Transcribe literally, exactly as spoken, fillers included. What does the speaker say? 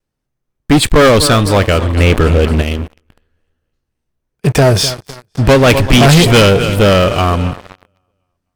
Beachboro sounds like a neighborhood name. It does. But like beach, the the um